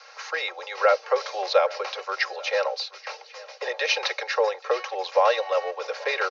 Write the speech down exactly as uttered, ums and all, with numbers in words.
free when you route Pro Tools output to virtual channels. In addition to controlling Pro Tools volume level with a fader,